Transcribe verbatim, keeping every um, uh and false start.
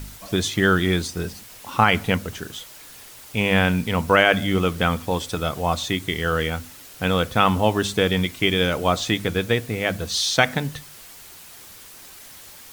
this year is the high temperatures. And, you know, Brad, you live down close to that Waseca area. I know that Tom Hoverstead indicated at Waseca that they, they had the second